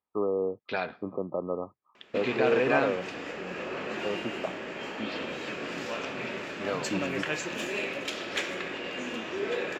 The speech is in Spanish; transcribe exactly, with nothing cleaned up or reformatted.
estuve claro. intentándolo. ¿Y qué carrera? De pista. No. Sí.